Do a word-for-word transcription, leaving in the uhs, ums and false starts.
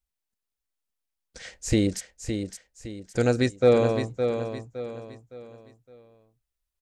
Sí, sí, sí. ¿Tú no has visto, tú no has visto, tú no has visto,